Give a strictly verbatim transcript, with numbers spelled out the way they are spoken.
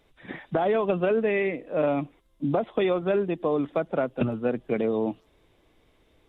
دا یو غزل دی بس خو یو ځل دی په الفت راته نظر کړو